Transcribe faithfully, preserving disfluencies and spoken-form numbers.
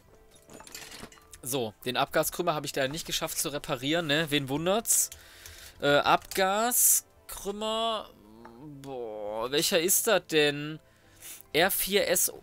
So, den Abgaskrümmer habe ich da nicht geschafft zu reparieren, ne? Wen wundert's? Äh, Abgaskrümmer. Boah, welcher ist das denn? R vier S